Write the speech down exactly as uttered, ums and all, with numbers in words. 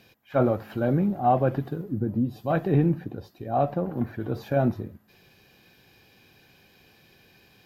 Charlotte Fleming arbeitete überdies weiterhin für das Theater und für das Fernsehen.